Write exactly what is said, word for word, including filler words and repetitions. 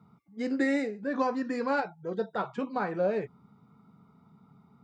ยินดีด้วยความยินดีมากเดี๋ยวจะตัดชุดใหม่เลย